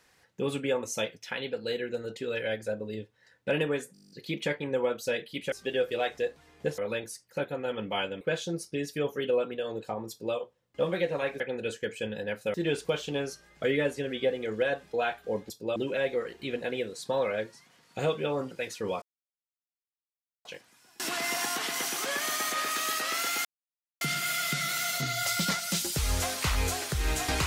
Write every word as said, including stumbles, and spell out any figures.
Those would be on the site a tiny bit later than the two-layer eggs, I believe. But anyways, keep checking their website, keep checking this video if you liked it. This are links, click on them and buy them. Questions, please feel free to let me know in the comments below. Don't forget to like, check in the description, and if the video's question is, are you guys going to be getting a red, black, or blue egg, or even any of the smaller eggs? I hope you all, and thanks for watching.